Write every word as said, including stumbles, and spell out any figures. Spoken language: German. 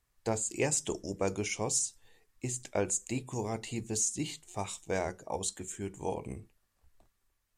Das erste Obergeschoss ist als dekoratives Sichtfachwerk ausgeführt worden.